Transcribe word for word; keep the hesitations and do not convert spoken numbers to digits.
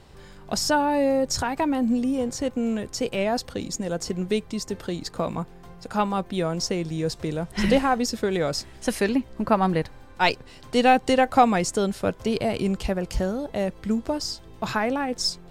Og så øh, trækker man den lige ind til, den, til æresprisen, eller til den vigtigste pris kommer. Så kommer Beyoncé lige og spiller. Så det har vi selvfølgelig også. Selvfølgelig. Hun kommer om lidt. Nej, det der, det der kommer i stedet for, det er en kavalkade af bloopers og highlights